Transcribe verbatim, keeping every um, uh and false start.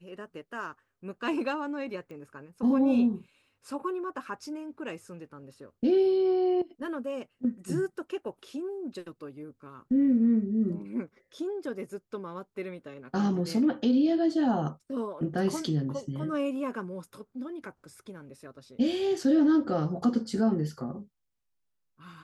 隔てた向かい側のエリアっていうんですかね、そこにそこにまたはちねんくらい住んでたんですよ。えー、なのでずっと結構近所というか、うんうんうん、近所でずっと回ってるみたいな感じで。ああ、もうそのエリアがじゃあ大好きなんですね。こ, こ, このエリアがもう と, とにかく好きなんですよ、私。えー、それはなんか他と違うんですか？あ